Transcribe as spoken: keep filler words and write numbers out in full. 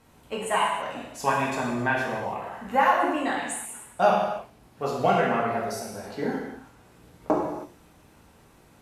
Exactly. So I need to measure the water. That would be nice. Oh, I was wondering why we have this thing back here.